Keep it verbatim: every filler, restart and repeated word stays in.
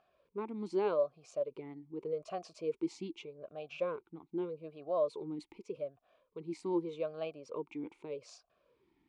"Mademoiselle," he said again, with an intensity of beseeching that made Jacques, not knowing who he was, almost pity him when he saw his young lady's obdurate face.